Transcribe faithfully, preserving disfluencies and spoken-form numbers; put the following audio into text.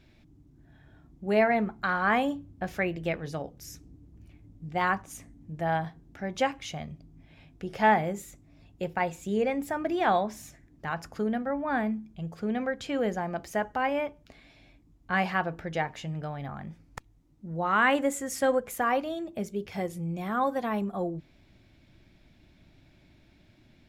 Where am I afraid to get results? That's the projection. Because if I see it in somebody else, that's clue number one. And clue number two is I'm upset by it. I have a projection going on. Why this is so exciting is because now that I'm aware